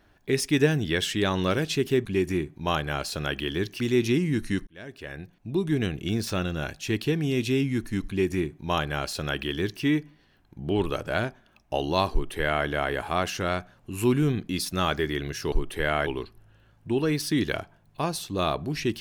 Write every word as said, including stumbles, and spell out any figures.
Eskiden yaşayanlara çekebiledi manasına gelir ki, bileceği yük yüklerken, bugünün insanına çekemeyeceği yük yükledi manasına gelir ki, burada da Allahu Teala'ya haşa zulüm isnat edilmiş Allahu Teala olur. Dolayısıyla asla bu şekilde